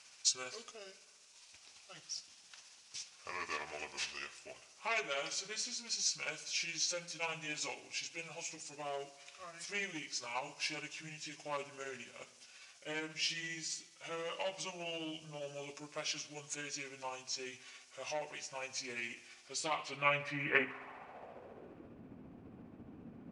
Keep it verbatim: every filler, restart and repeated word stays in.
Smith. Okay. Thanks. Hello there, I'm Oliver from the F one. Hi there, so this is Missus Smith. She's seventy-nine years old. She's been in hospital for about Hi. three weeks now. She had a community-acquired pneumonia. Um, she's, her obs are all normal. Her blood pressure's one thirty over ninety. Her heart rate's ninety-eight. Her stats are ninety-eight.